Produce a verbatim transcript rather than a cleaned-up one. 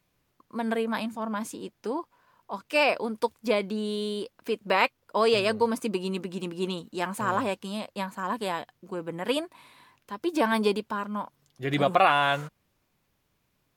menerima informasi itu, oke, okay, untuk jadi feedback, oh iya ya gue mesti begini begini begini. Yang salah hmm. ya kayaknya, yang salah ya gue benerin. Tapi jangan jadi parno. Jadi baperan.